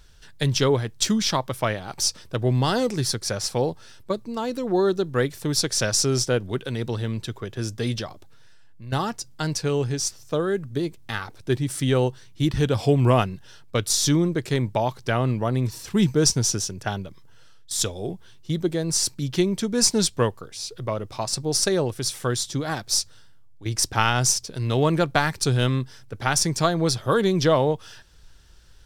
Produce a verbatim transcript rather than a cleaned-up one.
And Joe had two Shopify apps that were mildly successful, but neither were the breakthrough successes that would enable him to quit his day job. Not until his third big app did he feel he'd hit a home run, but soon became bogged down running three businesses in tandem. So he began speaking to business brokers about a possible sale of his first two apps. Weeks passed and no one got back to him. The passing time was hurting Joe.